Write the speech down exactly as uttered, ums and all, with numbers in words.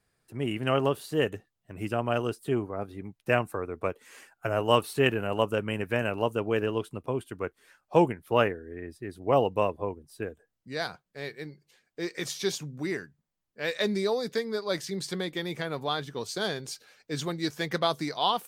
to me, even though I love Sid, and he's on my list too, obviously down further, but and I love Sid, and I love that main event. I love the way that looks in the poster, but Hogan Flair is is well above Hogan Sid. Yeah, and, and it's just weird. And the only thing that like seems to make any kind of logical sense is when you think about the off